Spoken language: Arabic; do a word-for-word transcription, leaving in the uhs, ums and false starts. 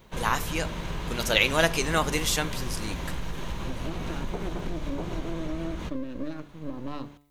بالعافيه كنا طالعين ولا كاننا واخدين الشامبيونز ليج.